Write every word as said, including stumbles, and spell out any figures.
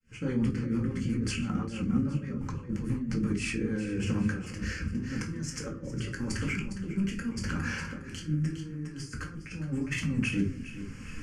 Przejął tutaj warunki trzy na trzy mandat, powinien to być Jean Cart. Natomiast o, ciekawostka, ciekawostka, kiedy skończą właśnie, czy